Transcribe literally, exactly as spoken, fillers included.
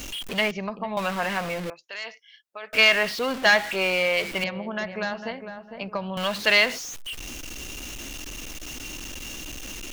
y nos hicimos como mejores amigos los tres, porque resulta que teníamos una clase en común los tres